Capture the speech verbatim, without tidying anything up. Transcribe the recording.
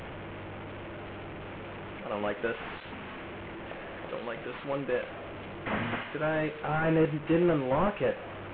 I don't like this. Don't like this one bit. Did I? I didn't unlock it.